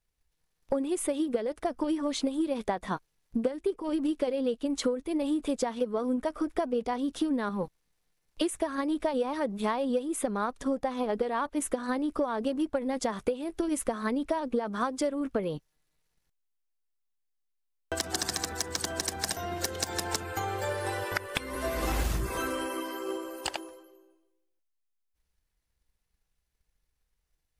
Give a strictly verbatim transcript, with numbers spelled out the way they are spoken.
उन्हें सही गलत का कोई होश नहीं रहता था। गलती कोई भी करे लेकिन छोड़ते नहीं थे, चाहे वह उनका खुद का बेटा ही क्यों ना हो। इस कहानी का यह अध्याय यही समाप्त होता है। अगर आप इस कहानी को आगे भी पढ़ना चाहते हैं तो इस कहानी का अगला भाग जरूर पढ़ें।